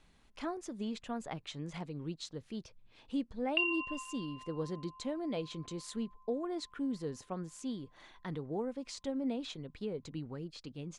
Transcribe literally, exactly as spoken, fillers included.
Counts of these transactions having reached Lafitte, he plainly perceived there was a determination to sweep all his cruisers from the sea, and a war of extermination appeared to be waged against